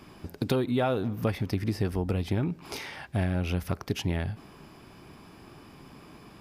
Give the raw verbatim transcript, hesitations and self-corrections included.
To ja właśnie w tej chwili sobie wyobraziłem, że faktycznie